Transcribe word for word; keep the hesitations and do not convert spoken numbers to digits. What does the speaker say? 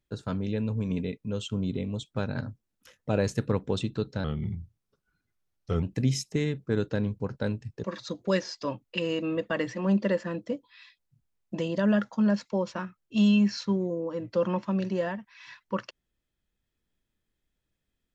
las familias nos, unire- nos uniremos para, para este propósito tan, tan triste, pero tan importante? Por supuesto, eh, me parece muy interesante de ir a hablar con la esposa y su entorno familiar, porque